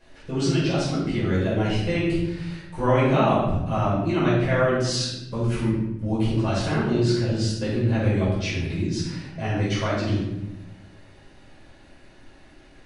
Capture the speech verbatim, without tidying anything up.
There was an adjustment period, and I think growing up, um, you know, my parents, both from working class families, because they didn't have any opportunities, and they tried to do